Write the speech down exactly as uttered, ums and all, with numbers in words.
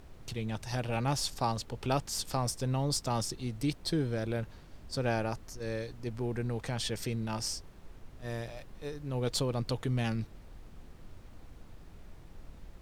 kring att herrarnas fanns på plats. Fanns det någonstans i ditt huvud eller sådär att eh, det borde nog kanske finnas eh, något sådant dokument